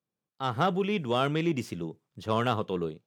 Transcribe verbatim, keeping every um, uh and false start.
আহা বুলি দুৱাৰ মেলি দিছিলোঁ ঝৰ্ণাহঁতলৈ